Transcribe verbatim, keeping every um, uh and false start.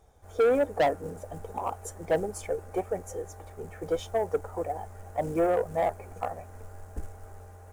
Period gardens and plots demonstrate differences between traditional Dakota and Euro-American farming.